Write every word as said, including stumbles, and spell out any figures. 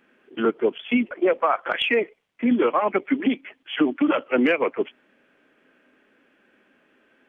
L'autopsie, il n'y a pas à cacher. Qu'ils le rendent public, surtout la première autopsie.